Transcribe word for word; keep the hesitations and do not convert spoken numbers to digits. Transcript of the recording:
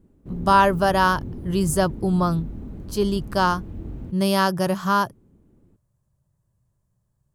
ꯕꯥꯔꯕꯔꯥ reserve ꯎꯃꯪ, ꯆꯤꯂꯤꯀꯥ, ꯅꯌꯥꯒꯔꯍ